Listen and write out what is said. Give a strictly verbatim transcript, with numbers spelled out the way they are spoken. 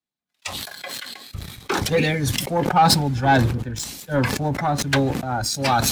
Okay, there's four possible drives, but there's or four possible uh, slots.